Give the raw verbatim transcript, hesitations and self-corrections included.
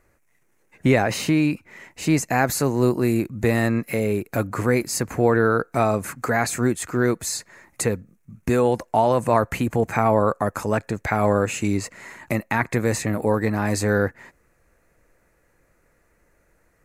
Yeah, she she's absolutely been a, a great supporter of grassroots groups to build all of our people power, our collective power. She's an activist and an organizer.